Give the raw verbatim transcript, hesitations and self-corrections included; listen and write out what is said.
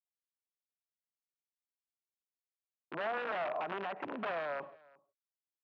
Well, uh, I mean, I think the